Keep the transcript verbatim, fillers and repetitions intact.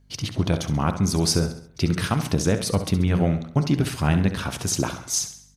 richtig guter Tomatensauce, den Krampf der Selbstoptimierung und die befreiende Kraft des Lachens.